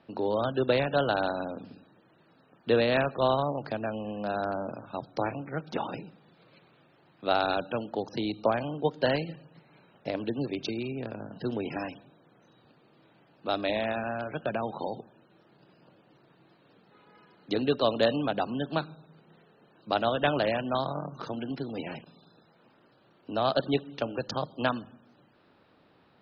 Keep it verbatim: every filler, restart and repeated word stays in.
của đứa bé đó là đứa bé có một khả năng uh, học toán rất giỏi. Và trong cuộc thi toán quốc tế, em đứng ở vị trí uh, thứ mười hai. Và mẹ rất là đau khổ. Dẫn đứa con đến mà đẫm nước mắt. Bà nói đáng lẽ nó không đứng thứ mười hai. Nó ít nhất trong cái top năm.